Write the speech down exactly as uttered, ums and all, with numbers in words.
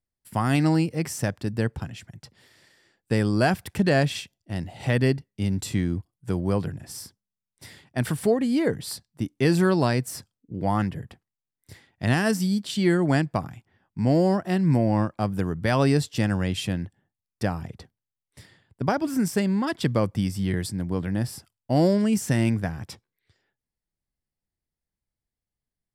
finally accepted their punishment. They left Kadesh and headed into the wilderness. And for forty years, the Israelites wandered. And as each year went by, more and more of the rebellious generation died. The Bible doesn't say much about these years in the wilderness, only saying that